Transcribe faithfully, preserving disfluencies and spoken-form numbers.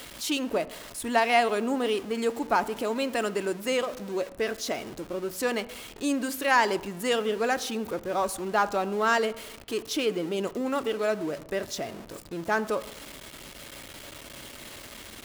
cinque. Sull'area euro i numeri degli occupati che aumentano dello zero virgola due per cento. Produzione industriale più zero virgola cinque, però su un dato annuale che cede meno uno virgola due per cento. Intanto